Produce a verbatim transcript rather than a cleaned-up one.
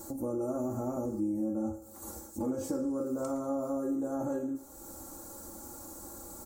فلا هادي له ونشهد أن لا إله إلا